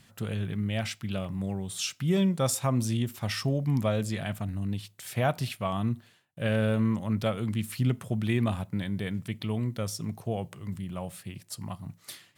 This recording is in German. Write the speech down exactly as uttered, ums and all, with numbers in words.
aktuell im Mehrspieler-Modus spielen. Das haben sie verschoben, weil sie einfach noch nicht fertig waren ähm, und da irgendwie viele Probleme hatten in der Entwicklung, das im Koop irgendwie lauffähig zu machen.